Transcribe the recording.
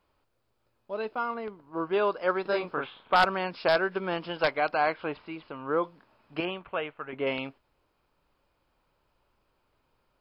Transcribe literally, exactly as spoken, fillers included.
Well, they finally revealed everything for Spider-Man Shattered Dimensions. I got to actually see some real gameplay for the game.